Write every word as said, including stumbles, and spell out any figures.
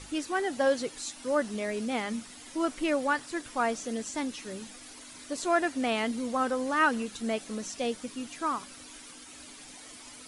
He's one of those extraordinary men who appear once or twice in a century, the sort of man who won't allow you to make a mistake if you try.